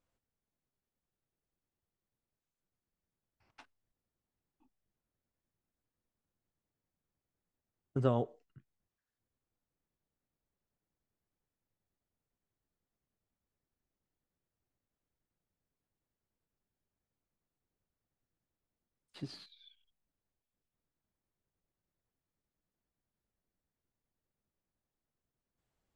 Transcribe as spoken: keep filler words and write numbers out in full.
那种其实